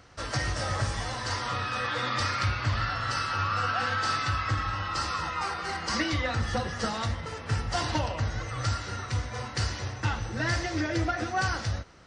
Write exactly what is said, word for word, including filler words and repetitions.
นี่ยังซับซ้อนโอ้โหอ่ะแรงยังเหลืออยู่ไหมข้างล่าง